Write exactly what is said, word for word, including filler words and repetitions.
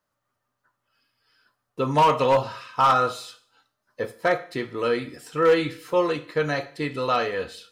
The model has effectively three fully connected layers.